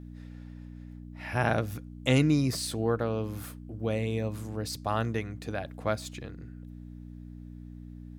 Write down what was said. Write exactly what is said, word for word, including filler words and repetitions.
have any sort of way of responding to that question.